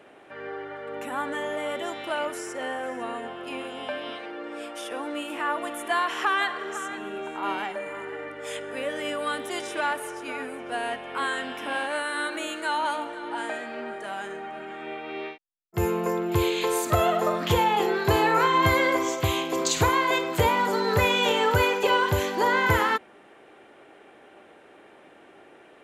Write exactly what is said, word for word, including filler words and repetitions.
Come a little closer, won't you? Show me how it's done. See, I really want to trust you, but I'm coming all undone. Smoke and mirrors, you try to tell me with your lies.